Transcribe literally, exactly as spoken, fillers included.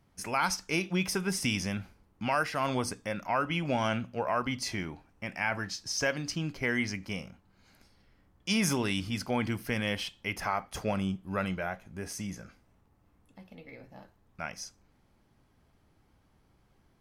His last eight weeks of the season, Marshawn was an R B one or R B two and averaged seventeen carries a game. Easily, he's going to finish a top twenty running back this season. I can agree with that. Nice.